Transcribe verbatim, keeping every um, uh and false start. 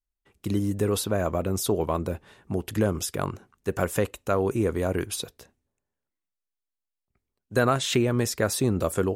Glider och svävar den sovande mot glömskan, det perfekta och eviga ruset. Denna kemiska syndaförlåtelse